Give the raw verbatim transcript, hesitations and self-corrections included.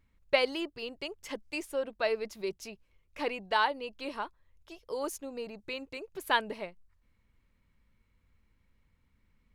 ਪਹਿਲੀ ਪੇਂਟਿੰਗ ਛੱਤੀ ਸੌ ਰੁਪਏ, ਵਿੱਚ ਵੇਚੀ ਖ਼ਰੀਦਦਾਰ ਨੇ ਕਿਹਾ ਕੀ ਉਸ ਨੂੰ ਮੇਰੀ ਪੇਂਟਿੰਗ ਪਸੰਦ ਹੈ!